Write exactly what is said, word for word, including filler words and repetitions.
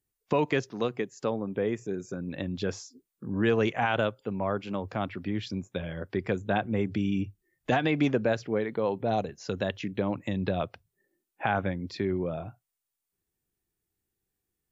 focused look at stolen bases and, and just really add up the marginal contributions there, because that may be that may be the best way to go about it, so that you don't end up having to uh,